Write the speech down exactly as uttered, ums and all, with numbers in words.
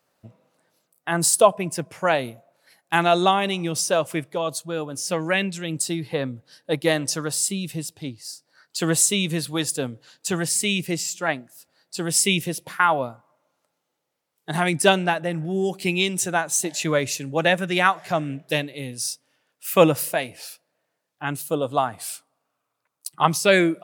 and stopping to pray and aligning yourself with God's will and surrendering to him again to receive his peace, to receive his wisdom, to receive his strength, to receive his power. And having done that, then walking into that situation, whatever the outcome then is, full of faith and full of life. I'm so